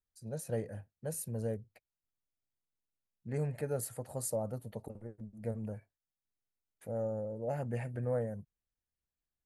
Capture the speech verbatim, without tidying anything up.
بس الناس رايقة، ناس مزاج، ليهم كده صفات خاصة وعادات وتقاليد جامدة. فالواحد بيحب إن هو يعني